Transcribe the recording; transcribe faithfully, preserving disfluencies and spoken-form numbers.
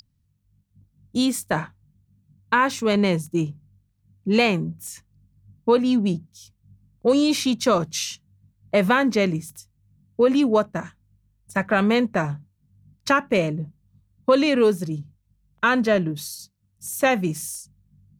Easter, Ash Wednesday, Lent, Holy Week, Onyishi Church, Evangelist, Holy Water, Sacramental, Chapel, Holy Rosary, Angelus, Service,